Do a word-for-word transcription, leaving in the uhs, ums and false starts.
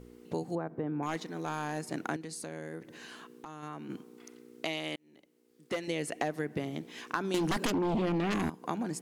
people who have been marginalized and underserved, um, and than there's ever been. I mean, look at me here now. I'm on a